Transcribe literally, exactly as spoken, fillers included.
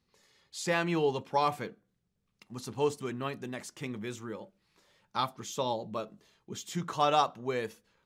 Samuel the prophet was supposed to anoint the next king of Israel after Saul, but was too caught up with